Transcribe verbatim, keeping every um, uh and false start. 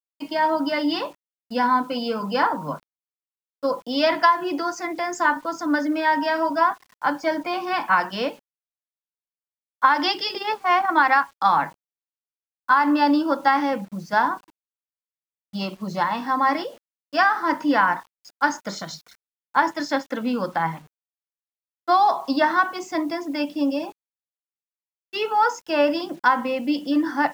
क्या हो गया ये, यहाँ पे ये हो गया वॉट। तो ईयर का भी दो सेंटेंस आपको समझ में आ गया होगा। अब चलते हैं आगे। आगे के लिए है हमारा आर्म। आर्म यानी होता है भुजा, ये भुजाएं हमारी, या हथियार, अस्त्र शस्त्र, अस्त्र शस्त्र भी होता है। तो यहाँ पे सेंटेंस देखेंगे, she was carrying a baby in her